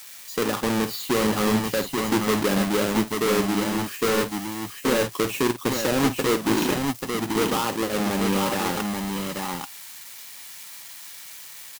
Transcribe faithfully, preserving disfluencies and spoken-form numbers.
se la connessione non certi tipo di ambiente, di luce, di luce, ecco, cerco sempre di, sempre di provarla in maniera, in maniera